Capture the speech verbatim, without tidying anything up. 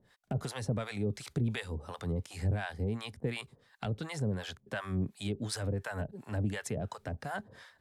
ako sme sa bavili o tých príbehoch alebo nejakých hrách, hej, niektorí, ale to neznamená, že tam je uzavretá navigácia ako taká,